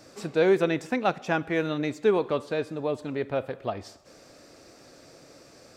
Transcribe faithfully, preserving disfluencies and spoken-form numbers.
to do is I need to think like a champion, and I need to do what God says, and the world's going to be a perfect place.